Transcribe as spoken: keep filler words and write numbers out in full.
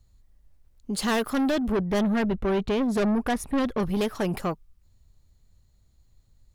ঝাৰখণ্ডত ভোটদান হোৱাৰ বিপৰীতে জম্মু কাশ্মীৰত অভিলেখ সংখ্যক